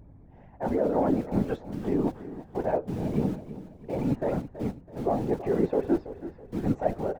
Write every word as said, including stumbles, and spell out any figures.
Every other one you can just do without needing anything. As long as you have your resources, you can cycle it.